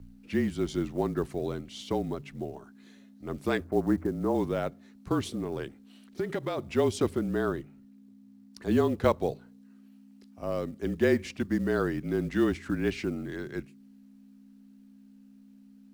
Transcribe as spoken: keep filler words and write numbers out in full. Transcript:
Jesus is wonderful and so much more. And I'm thankful we can know that personally. Think about Joseph and Mary, a young couple, uh, engaged to be married. And in Jewish tradition, it,